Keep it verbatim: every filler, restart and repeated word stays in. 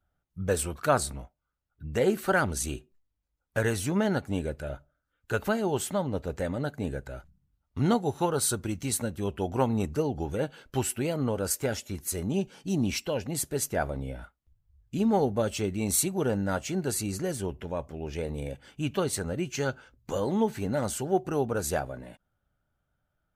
Безотказно. Дейв Рамзи. Резюме на книгата. Каква е основната тема на книгата? Много хора са притиснати от огромни дългове, постоянно растящи цени и нищожни спестявания. Има обаче един сигурен начин да се излезе от това положение и той се нарича пълно финансово преобразяване.